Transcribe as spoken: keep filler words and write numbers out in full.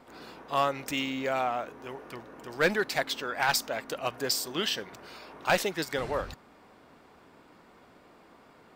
on the, uh, the, the, the render texture aspect of this solution, I think this is going to work.